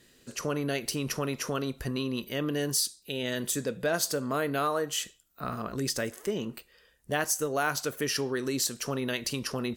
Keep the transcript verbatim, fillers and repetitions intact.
twenty nineteen twenty twenty Panini Eminence, and to the best of my knowledge, uh, at least I think, that's the last official release of twenty nineteen twenty